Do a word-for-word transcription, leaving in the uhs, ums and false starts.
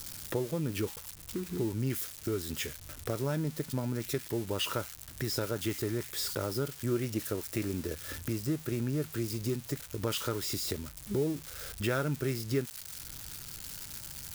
болгону жок. Бул миф өзүнчө. Парламенттик мамлекет бул башка. Биз ага жете элекпиз азыр юридикалык тилинде. Бизде премьер президенттик башкаруу система. Бул жарым президент